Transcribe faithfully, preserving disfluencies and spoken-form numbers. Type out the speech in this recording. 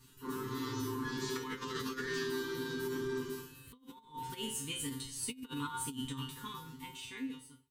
Please visit super marcy dot com and show your support.